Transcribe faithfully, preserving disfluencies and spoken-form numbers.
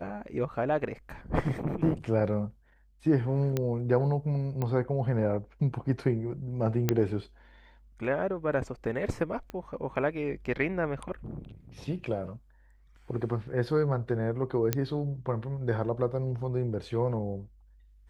ah, y ojalá crezca. Sí, claro. Sí, es un, ya uno como no sabe cómo generar un poquito de ing- más de ingresos. Claro, para sostenerse más, pues, oja- ojalá que, que rinda mejor. Sí, claro. Porque pues eso de mantener lo que vos decís, un- por ejemplo, dejar la plata en un fondo de inversión o,